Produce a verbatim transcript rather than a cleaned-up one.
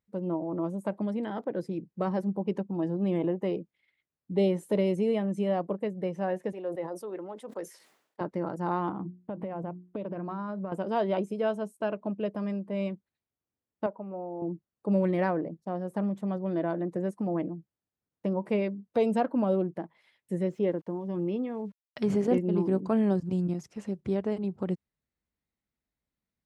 pues no, no vas a estar como si nada, pero sí bajas un poquito como esos niveles de, de estrés y de ansiedad, porque de, sabes que si los dejas subir mucho, pues o sea, te vas a, o sea, te vas a perder más, vas a, o sea, ahí sí ya vas a estar completamente, o sea, como, como vulnerable, o sea, vas a estar mucho más vulnerable. Entonces, como bueno, tengo que pensar como adulta. Entonces es cierto, o sea, un niño, Ese es el eh, peligro no, con los niños que se pierden y por